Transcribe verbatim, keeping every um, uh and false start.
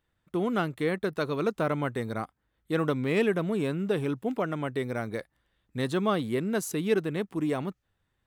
மட்டும் நான் கேட்ட தகவல தர மாட்டேங்கிறான், என்னோட மேலிடமும் எந்த ஹெல்ப்பும் பண்ண மாட்டேங்கறாங்க, நெஜமா என்ன செய்யறதுனே புரியாம